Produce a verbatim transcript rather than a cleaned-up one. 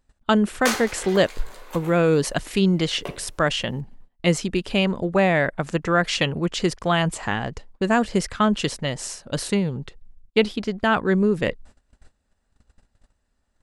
On Frederick's lip arose a fiendish expression, as he became aware of the direction which his glance had, without his consciousness, assumed. Yet he did not remove it.